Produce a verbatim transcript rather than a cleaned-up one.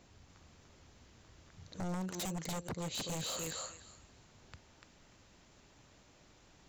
мультик для плохих